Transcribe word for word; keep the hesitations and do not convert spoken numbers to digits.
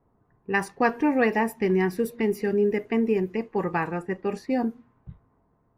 Las cuatro ruedas tenían suspensión independiente por barras de torsión.